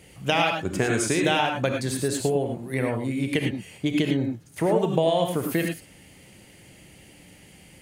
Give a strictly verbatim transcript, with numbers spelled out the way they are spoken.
That, the Tennessee. That, but just this whole, you know, you, you can you can throw the ball for fifty.